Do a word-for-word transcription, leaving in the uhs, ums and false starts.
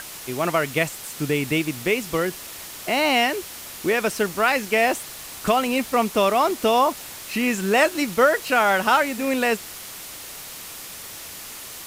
one of our guests today, David Basebird, and we have a surprise guest calling in from Toronto. She's Leslie Burchard. How are you doing, Leslie?